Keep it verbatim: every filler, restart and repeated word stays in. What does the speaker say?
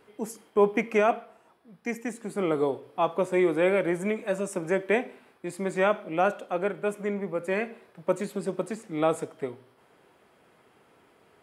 उस टॉपिक के आप तीस तीस क्वेश्चन लगाओ, आपका सही हो जाएगा। रीजनिंग ऐसा सब्जेक्ट है जिसमें से आप लास्ट अगर दस दिन भी बचे हैं तो पच्चीस में से पच्चीस ला सकते हो।